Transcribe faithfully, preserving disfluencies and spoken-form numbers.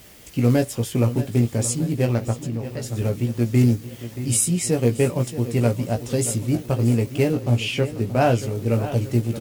kilomètres sur la route Beni-Kasindi vers la partie nord-est de la ville de Beni. Ici, ces rebelles ont ôté la vie à treize civils, parmi lesquels un chef de base de la localité